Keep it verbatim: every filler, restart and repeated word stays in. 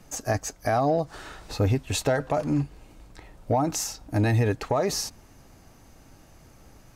It's X L. So hit your start button once and then hit it twice.